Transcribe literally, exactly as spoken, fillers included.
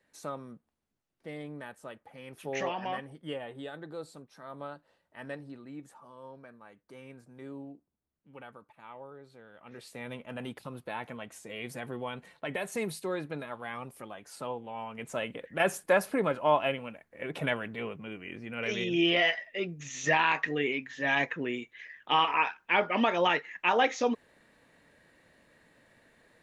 some thing that's like painful, and then he, yeah, he undergoes some trauma, and then he leaves home and like gains new whatever powers or understanding, and then he comes back and like saves everyone. Like that same story's been around for like so long. It's like that's that's pretty much all anyone can ever do with movies. You know what I mean? Yeah, exactly, exactly. Uh, I, I I'm not gonna lie. I like some